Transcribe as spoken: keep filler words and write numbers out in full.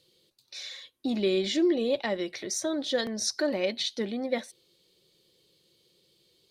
Il est jumelé avec le Saint John's College de l'université.